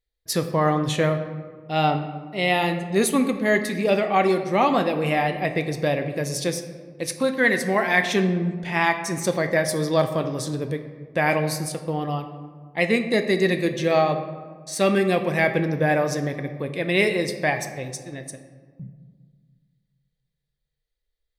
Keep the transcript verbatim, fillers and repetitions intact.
so far on the show. Um, and this one compared to the other audio drama that we had, I think is better because it's just, it's quicker and it's more action-packed and stuff like that. So it was a lot of fun to listen to the big battles and stuff going on. I think that they did a good job summing up what happened in the battles and making it quick. I mean, it is fast-paced and that's it.